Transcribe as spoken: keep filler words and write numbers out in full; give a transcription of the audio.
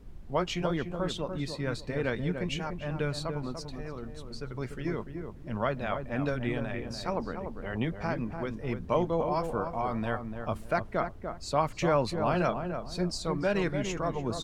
Once you know your personal E C S data, you can shop Endo supplements tailored specifically for you. And right now, EndoDNA is celebrating their new patent with a BOGO offer on their Effectgut soft gels lineup. Since so many of you struggle with